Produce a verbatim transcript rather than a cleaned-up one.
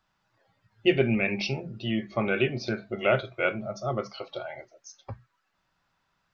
Hier werden Menschen, die von der Lebenshilfe begleitet werden, als Arbeitskräfte eingesetzt.